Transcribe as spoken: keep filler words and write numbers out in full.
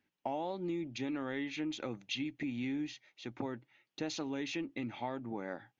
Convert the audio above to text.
All new generations of G P Us support tessellation in hardware.